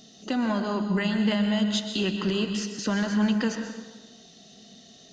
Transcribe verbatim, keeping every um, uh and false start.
De este modo, Brain Damage y Eclipse son las únicas